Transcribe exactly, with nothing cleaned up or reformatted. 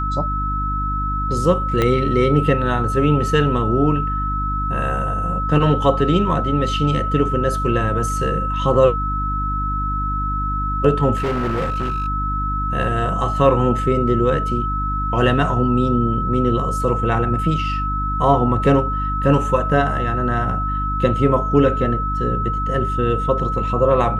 صح؟ بالظبط، لأ- لان كان على سبيل المثال المغول آه، كانوا مقاتلين وقاعدين ماشيين يقتلوا في الناس كلها، بس حضارتهم فين دلوقتي؟ آه، اثارهم فين دلوقتي؟ علمائهم مين مين اللي اثروا في العالم؟ مفيش. اه هم كانوا كانوا في وقتها، يعني انا كان في مقولة كانت بتتقال في فترة الحضارة